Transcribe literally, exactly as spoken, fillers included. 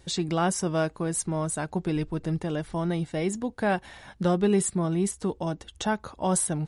naših glasova koje smo sakupili putem telefona i Facebooka dobili smo listu od čak osam